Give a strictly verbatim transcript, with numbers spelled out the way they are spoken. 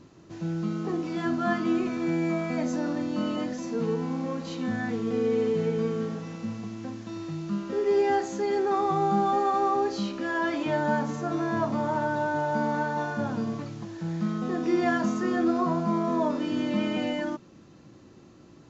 Для болезных случаев, для сыночка ясного, для сынов.